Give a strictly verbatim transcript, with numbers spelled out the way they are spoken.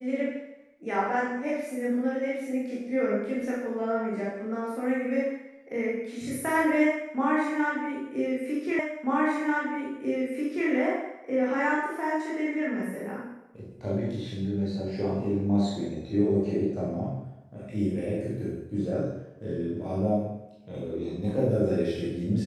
Gelip ya ben hepsini bunların hepsini kilitliyorum, kimse kullanamayacak bundan sonra gibi e, kişisel ve marjinal bir e, fikir, marjinal bir e, fikirle e, hayatı felç edebilir mesela. E, tabii ki şimdi mesela şu an Elon Musk yönetiyor. Okey, tamam. E, iyi veya kötü. Güzel. E, bu adam e, yani ne kadar da yaşayacak? yirmi